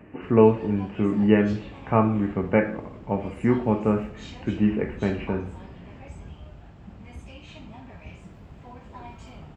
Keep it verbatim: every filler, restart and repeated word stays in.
flows into E Ms come with a back of a few quarters to this expansion.